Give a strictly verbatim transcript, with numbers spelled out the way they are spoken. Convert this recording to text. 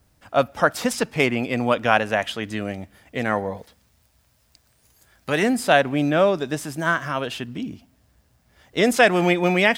of participating in what God is actually doing in our world. But inside, we know that this is not how it should be. Inside, when we when we actually